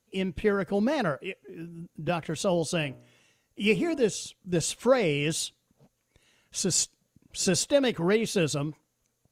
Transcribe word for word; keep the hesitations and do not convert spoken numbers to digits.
empirical manner. Doctor Sowell saying, you hear this, this phrase, systemic racism